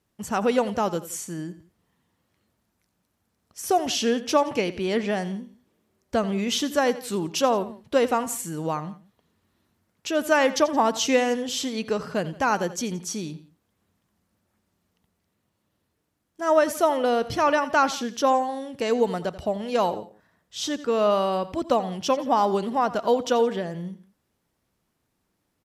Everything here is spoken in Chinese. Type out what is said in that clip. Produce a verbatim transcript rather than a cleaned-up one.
才会用到的词。送时钟给别人，等于是在诅咒对方死亡，这在中华圈是一个很大的禁忌。那位送了漂亮大时钟给我们的朋友，是个不懂中华文化的欧洲人。